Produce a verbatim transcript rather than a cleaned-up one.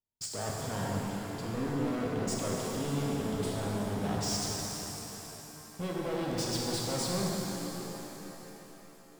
Stop time to learn more and start feeling and performing your best. Hey everybody, this is Chris Besser.